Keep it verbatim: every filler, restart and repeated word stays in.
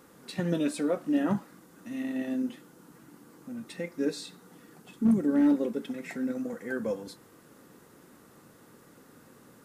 ten minutes are up now, and I'm going to take this, just move it around a little bit to make sure no more air bubbles.